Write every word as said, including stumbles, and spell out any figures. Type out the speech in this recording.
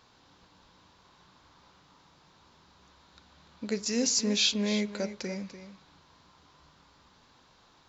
где смешные коты